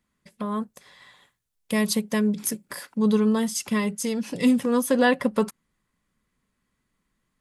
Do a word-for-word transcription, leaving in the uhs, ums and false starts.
falan. Gerçekten bir tık bu durumdan şikayetçiyim. Influencerlar kapat